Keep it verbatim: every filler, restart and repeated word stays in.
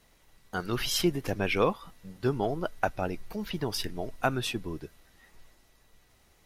Un officier d'état-major demande à parler confidentiellement à Monsieur Baude.